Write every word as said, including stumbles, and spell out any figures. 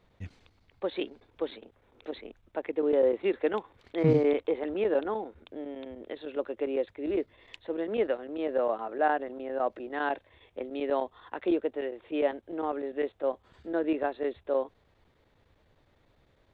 Pues sí, pues sí, pues sí. ¿Para qué te voy a decir que no? Eh, es el miedo, ¿no? Mm, eso es lo que quería escribir. Sobre el miedo, el miedo a hablar, el miedo a opinar, el miedo a aquello que te decían, no hables de esto, no digas esto.